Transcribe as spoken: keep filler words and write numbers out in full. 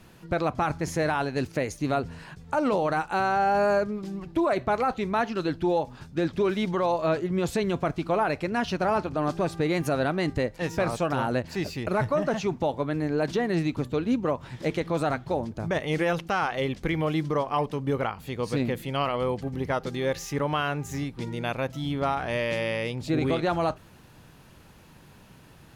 per la parte serale del festival. Allora, uh, tu hai parlato, immagino, del tuo, del tuo libro uh, Il mio segno particolare, che nasce tra l'altro da una tua esperienza veramente esatto. personale. Sì, sì. Raccontaci un po' come nella genesi di questo libro e che cosa racconta. Beh, in realtà è il primo libro autobiografico, perché sì. finora avevo pubblicato diversi romanzi, quindi narrativa, eh, in sì, cui... ricordiamo la